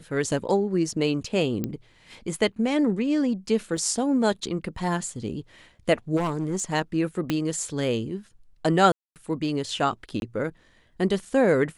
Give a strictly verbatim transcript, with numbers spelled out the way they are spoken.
have always maintained is that men really differ so much in capacity that one is happier for being a slave, another for being a shopkeeper, and a third